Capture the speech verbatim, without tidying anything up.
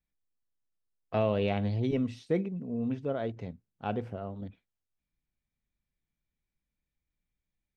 اه يعني هي مش سجن ومش دار ايتام، عارفها اه ماشي.